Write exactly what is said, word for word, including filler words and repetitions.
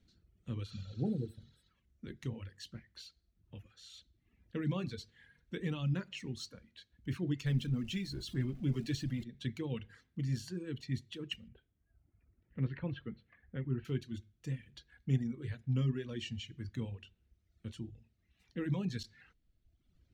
Oh, as now, one of the things that God expects of us. It reminds us that in our natural state, before we came to know Jesus, we were, we were disobedient to God. We deserved his judgment. And as a consequence, uh, we referred to as dead, meaning that we had no relationship with God at all. It reminds us